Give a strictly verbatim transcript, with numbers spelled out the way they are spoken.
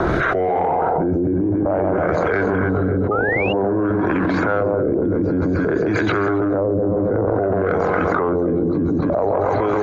for the city finance and for Cameroon itself, it is historical progress because it is our first